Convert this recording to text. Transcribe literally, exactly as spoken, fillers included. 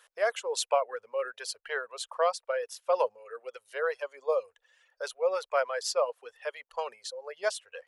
The actual spot where the motor disappeared was crossed by its fellow motor with a very heavy load, as well as by myself with heavy ponies only yesterday.